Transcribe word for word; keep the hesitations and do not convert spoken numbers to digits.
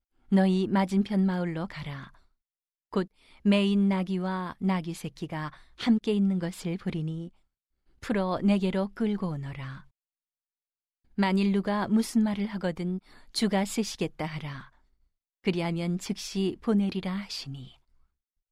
너희 맞은편 마을로 가라. 곧 매인 나귀와 나귀 새끼가 함께 있는 것을 보리니 풀어 내게로 끌고 오너라. 만일 누가 무슨 말을 하거든 주가 쓰시겠다 하라. 그리하면 즉시 보내리라 하시니